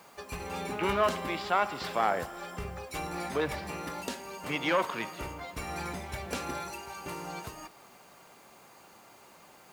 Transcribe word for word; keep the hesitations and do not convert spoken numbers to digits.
Do not be satisfied with mediocrity.